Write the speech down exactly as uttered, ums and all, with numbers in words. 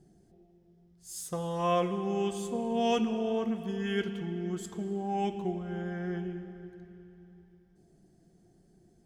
Salus honor virtus quoque.